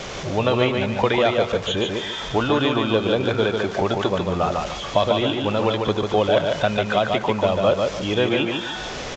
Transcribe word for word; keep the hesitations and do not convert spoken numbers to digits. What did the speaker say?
உணவை நன்கொடையாக பெற்று உள்ளூரில் உள்ள விலங்குகளுக்கு கொடுத்து வந்துள்ளார். பகலில் உணவளிப்பது போல தன்னை காட்டிக்கொண்ட அவர் இரவில்